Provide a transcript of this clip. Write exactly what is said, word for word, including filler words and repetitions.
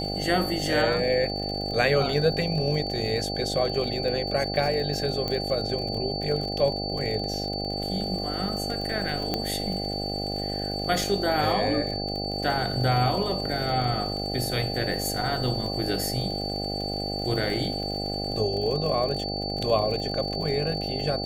Já vi, já. É, lá em Olinda tem muito, e esse pessoal de Olinda vem pra cá e eles resolveram fazer um grupo e eu toco com eles. Que massa, cara. Oxi. Mas tu dá é... aula? Dá, dá aula pra pessoa interessada, alguma coisa assim? Por aí? Dou, dou aula de, dou aula de capoeira aqui, já